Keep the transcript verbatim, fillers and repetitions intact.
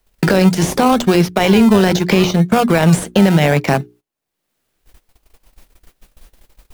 We're going to start with bilingual education programs in America.